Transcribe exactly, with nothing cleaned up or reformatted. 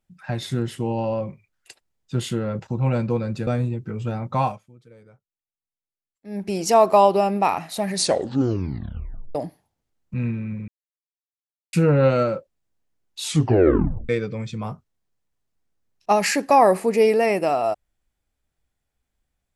还是说就是普通人都能接端一些，比如说像高尔夫之类的？嗯，比较高端吧，算是小众。嗯，是是狗类的东西吗？啊，是高尔夫这一类的。